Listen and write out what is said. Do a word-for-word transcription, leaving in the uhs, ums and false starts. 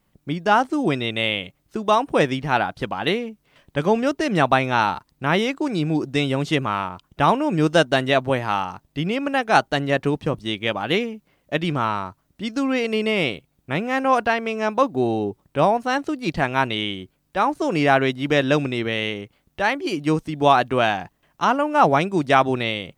မိသားစုဝင်တွေနဲ့စုပေါင်းဖွဲ့စည်းထားတာဖြစ်ပါတယ်။ဒဂုံမြို့သစ်မြောက်ပိုင်းကနာရေးကူညီမှုအသင်းရုံးရှိမှာဒေါင်းတို့မျိုးသက်တန်ကြပ်အဖွဲ့ဟာဒီနေ့မနက်ကတန်ကြပ်ထိုးဖျော်ဖြေခဲ့ပါတယ်။အဲ့ဒီမှာပြည်သူတွေအနေနဲ့နိုင်ငံတော်အတိုင်ပင်ခံပုဂ္ဂိုလ်ဒေါ်အောင်ဆန်းစုကြည်ထံကနေတောင်းဆိုနေတာတွေကြီးပဲလုံမနေပဲတိုင်းပြည်အကျိုးစီးပွားအတွက်အားလုံးကဝိုင်းကူကြဖို့နဲ့